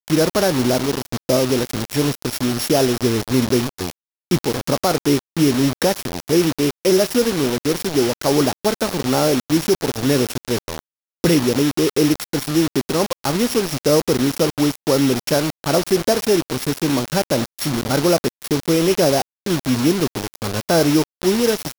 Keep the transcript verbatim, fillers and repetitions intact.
conspirar para anular los resultados de las elecciones presidenciales de dos mil veinte. Y por otra parte, y en un caso diferente, en la ciudad de Nueva York se llevó a cabo la cuarta jornada del juicio por dinero secreto. Previamente, el expresidente Trump había solicitado permiso al juez Juan Merchan para ausentarse del proceso en Manhattan. Sin embargo, la petición fue denegada, impidiendo que el mandatario pudiera asistir